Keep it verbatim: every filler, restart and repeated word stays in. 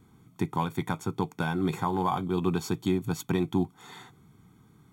ty kvalifikace top deset. Michal Novák byl do deseti ve sprintu.